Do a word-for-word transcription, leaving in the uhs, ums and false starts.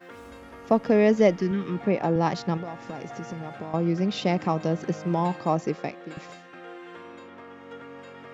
For carriers that do not operate a large number of flights to Singapore, using share counters is more cost-effective.